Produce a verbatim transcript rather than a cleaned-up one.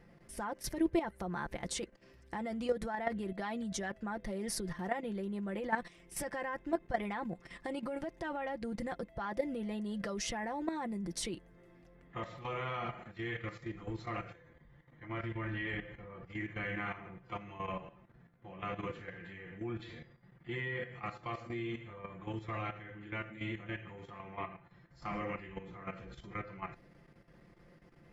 સાત સ્વરૂપે આપવામાં આવ્યા છે. આ નંદીઓ દ્વારા ગીર ગાયની જાતમાં થયેલ સુધારાને લઈને મળેલા સકારાત્મક પરિણામો અને ગુણવત્તાવાળા દૂધના ઉત્પાદનને લઈને ગૌશાળાઓમાં આનંદ છે. ટ્રસ્ટ દ્વારા જે ટ્રસ્ટની ગૌશાળા છે એમાંથી પણ જે ગીર ગાયના ઉત્તમ ઓલાદો છે, જે મૂળ છે, એ આસપાસની ગૌશાળા કે ગુજરાતની અનેક ગૌશાળાઓમાં, સાબરમતી ગૌશાળા છે, સુરતમાં